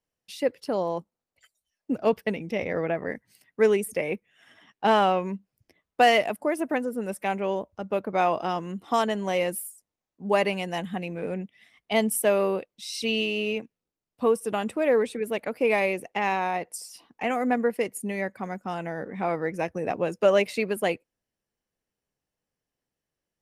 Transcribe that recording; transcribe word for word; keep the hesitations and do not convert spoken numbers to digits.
ship till opening day or whatever, release day. Um, but of course, The Princess and the Scoundrel, a book about um, Han and Leia's wedding and then honeymoon. And so she posted on Twitter where she was like, okay, guys, at, I don't remember if it's New York Comic Con or however exactly that was, but like she was like,